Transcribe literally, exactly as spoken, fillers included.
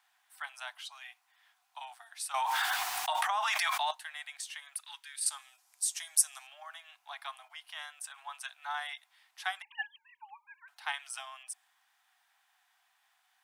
friends actually over. So I'll probably do alternating streams. I'll do some streams in the morning, like on the weekends, and ones at night, trying to get people in different time zones.